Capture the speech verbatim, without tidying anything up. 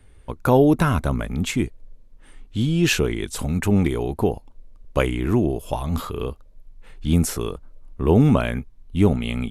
高大的门阙，沂水从中流过，北入黄河，因此龙门又名